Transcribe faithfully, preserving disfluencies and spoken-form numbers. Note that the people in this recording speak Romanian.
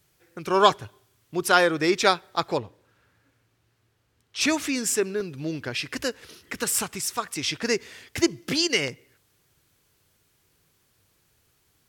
într-o roată. Muți aerul de aici, acolo. Ce-o fi însemnând munca și câtă, câtă satisfacție și cât de, cât de bine